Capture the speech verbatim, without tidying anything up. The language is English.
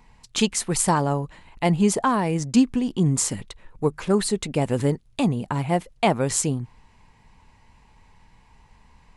cheeks were sallow, and his eyes, deeply inset, were closer together than any I have ever seen.